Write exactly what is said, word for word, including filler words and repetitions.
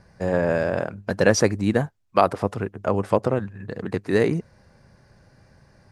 آه، مدرسة جديدة بعد فترة، أول فترة ال- الابتدائي.